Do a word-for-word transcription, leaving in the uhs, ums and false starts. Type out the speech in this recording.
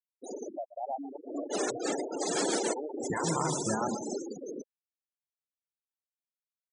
يا عم عارف يا عم